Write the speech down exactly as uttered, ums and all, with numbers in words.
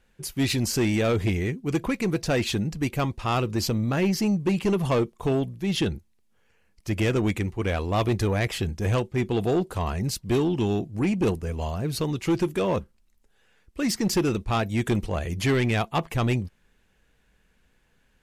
It's Vision C E O here with a quick invitation to become part of this amazing beacon of hope called Vision. Together we can put our love into action to help people of all kinds build or rebuild their lives on the truth of God. Please consider the part you can play during our upcoming